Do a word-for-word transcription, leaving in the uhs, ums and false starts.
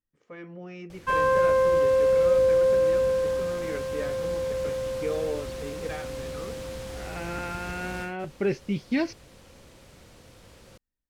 Fue muy diferente a la tuya. Yo creo, tengo entendido que fuiste a una universidad como que prestigiosa y grande, ¿no? Ah, prestigios.